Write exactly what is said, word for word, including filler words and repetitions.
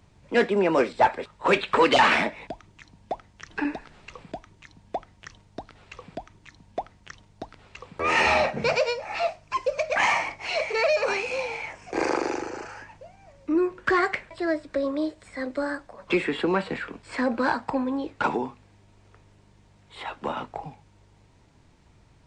Ну, ты меня можешь запросто. Хоть куда. Ну, как? Хотелось бы иметь собаку. Ты что, с ума сошел? Собаку мне. Кого? Собаку?